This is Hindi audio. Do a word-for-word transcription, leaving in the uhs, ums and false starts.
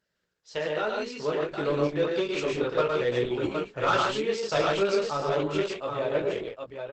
सैंतालीस वर्ग किलोमीटर के क्षेत्रफल फैले हुई राष्ट्रीय साइप्रस आधारित अभयारण्य